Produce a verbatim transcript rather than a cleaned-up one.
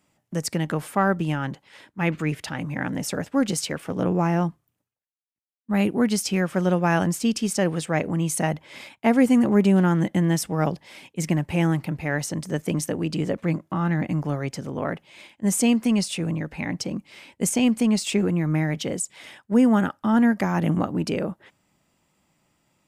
that's going to go far beyond my brief time here on this earth. We're just here for a little while, right? We're just here for a little while. And C T Studd was right when he said, everything that we're doing on the, in this world is going to pale in comparison to the things that we do that bring honor and glory to the Lord. And the same thing is true in your parenting. The same thing is true in your marriages. We want to honor God in what we do.